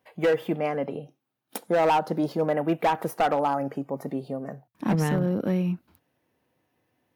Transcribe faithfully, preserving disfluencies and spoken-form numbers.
your humanity. You're allowed to be human, and we've got to start allowing people to be human. Absolutely.